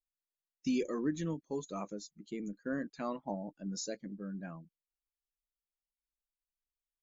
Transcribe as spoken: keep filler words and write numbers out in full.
The original post office became the current town hall and the second burned down.